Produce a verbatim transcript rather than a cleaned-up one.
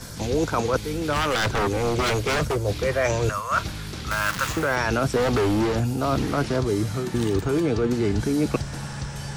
Muốn không có tiếng đó là thường An Giang kéo thêm một cái răng nữa là tính ra nó sẽ bị nó nó sẽ bị hư nhiều thứ nha cô chú gì. Thứ nhất là